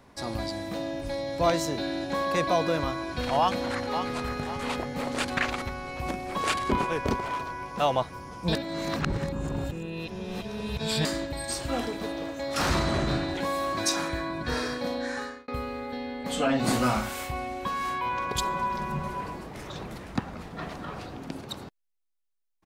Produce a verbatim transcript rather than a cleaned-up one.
上班时间。不好意思，可以报队吗？好啊，好啊，好啊。哎，还好吗？嗯。专业知道。